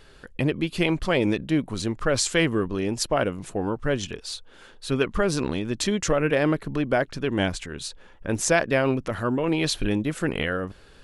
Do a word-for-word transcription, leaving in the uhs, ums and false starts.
and it became plain that Duke was impressed favorably in spite of former prejudice, so that presently the two trotted amicably back to their masters, and sat down with the harmonious but indifferent air of